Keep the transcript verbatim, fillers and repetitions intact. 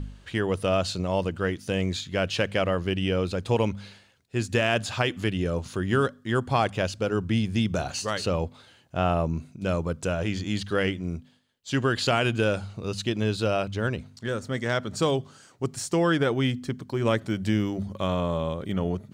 here with us and all the great things. You got to check out our videos. I told him his dad's hype video for your your podcast better be the best. Right. So, um, no, but uh, he's he's great and super excited to let's get in his uh, journey. Yeah, let's make it happen. So, with the story that we typically like to do, uh, you know, with